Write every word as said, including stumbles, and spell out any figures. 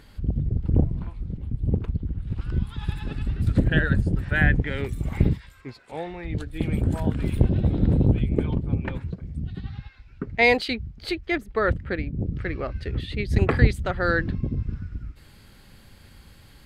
This is Paris, the fad goat, whose only redeeming quality is being milked on the milk stand. And she she gives birth pretty pretty well too. She's increased the herd.